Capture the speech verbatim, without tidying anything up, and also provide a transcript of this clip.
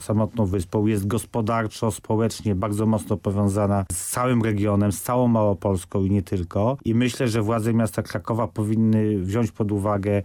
samotną wyspą. Jest gospodarczo, społecznie bardzo mocno powiązana z całym regionem, z całą Małopolską i nie tylko. I myślę, że władze miasta Krakowa powinny wziąć pod uwagę